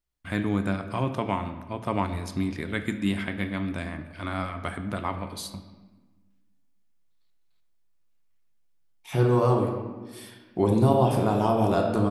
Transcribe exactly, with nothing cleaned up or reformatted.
حلو ده. اه طبعا، اه طبعا يا زميلي، الراكت دي حاجة جامدة يعني، انا بحب العبها اصلا. حلو قوي. وننوع في الألعاب على قد ما